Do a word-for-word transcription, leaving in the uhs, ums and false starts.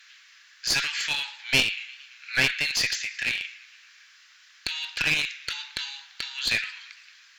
four May nineteen sixty-three, two three two two two zero.